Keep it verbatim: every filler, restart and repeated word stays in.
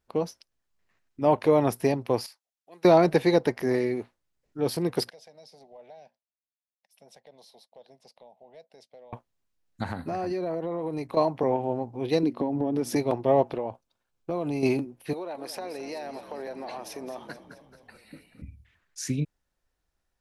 Cos- No, qué buenos tiempos. Últimamente, fíjate que los únicos que hacen eso es Walla, que están sacando sus cuadritos con juguetes, pero Ajá, no, ajá. yo la verdad luego ni compro, o pues ya ni compro, antes sí compraba, pero luego ni figura me sale y ya mejor ya no, así no. Sí,